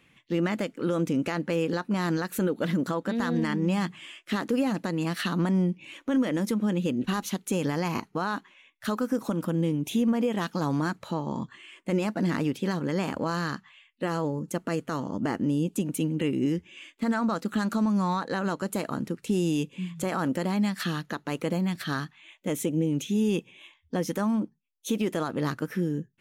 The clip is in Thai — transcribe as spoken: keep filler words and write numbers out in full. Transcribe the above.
หรือแม้แต่รวมถึงการไปรับงานรักสนุกอะไรของเขาก็ตามนั้นเนี่ยค่ะทุกอย่างตอนนี้ค่ะมันมันเหมือนน้องชุมพลเห็นภาพชัดเจนแล้วแหละว่าเขาก็คือคนคนหนึ่งที่ไม่ได้รักเรามากพอแต่เนี้ยปัญหาอยู่ที่เราแล้วแหละว่าเราจะไปต่อแบบนี้จริงๆหรือถ้าน้องบอกทุกครั้งเข้ามาง้อแล้วเราก็ใจอ่อนทุกทีใจอ่อนก็ได้นะคะกลับไปก็ได้นะคะแต่สิ่งหนึ่งที่เราจะต้องคิดอยู่ตลอดเวลาก็คือ